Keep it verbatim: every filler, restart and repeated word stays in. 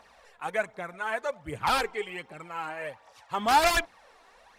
अगर करना है तो बिहार के लिए करना है। हमारा